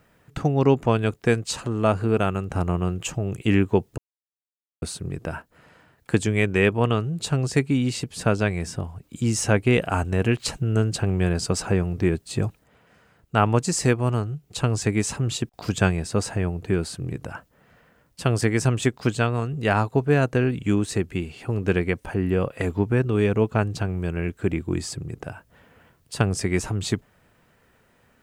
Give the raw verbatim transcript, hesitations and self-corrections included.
통으로 번역된 찰라흐라는 단어는 총 일곱 번이었습니다. 그 중에 네 번은 창세기 이십사 장에서 이삭의 아내를 찾는 장면에서 사용되었지요. 나머지 세 번은 창세기 삼십구 장에서 사용되었습니다. 창세기 삼십구 장은 야곱의 아들 요셉이 형들에게 팔려 애굽의 노예로 간 장면을 그리고 있습니다. 창세기 삼십